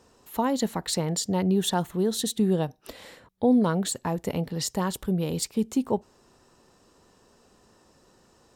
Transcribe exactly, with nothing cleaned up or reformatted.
Pfizer-vaccins naar New South Wales te sturen. Onlangs uitte enkele staatspremiers kritiek op